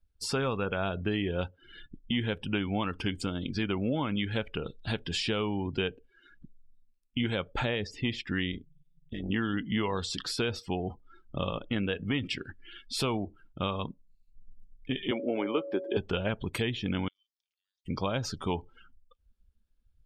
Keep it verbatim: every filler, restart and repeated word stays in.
sell that idea, you have to do one or two things. Either one, you have to have to show that you have past history and you're you are successful uh, in that venture. So uh, it, when we looked at, at the application and we in Classical,